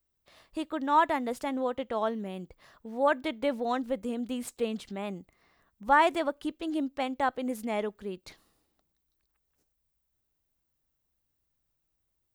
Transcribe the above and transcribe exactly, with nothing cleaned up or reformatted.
He could not understand what it all meant. What did they want with him, these strange men? Why they were keeping him pent up in his narrow crate?